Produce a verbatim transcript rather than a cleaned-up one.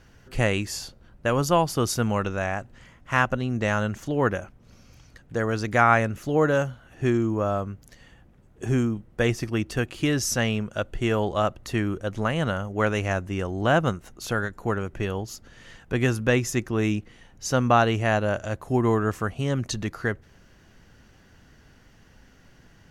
case that was also similar to that happening down in Florida. There was a guy in Florida who um, who basically took his same appeal up to Atlanta, where they had the eleventh Circuit Court of Appeals, because basically somebody had a, a court order for him to decrypt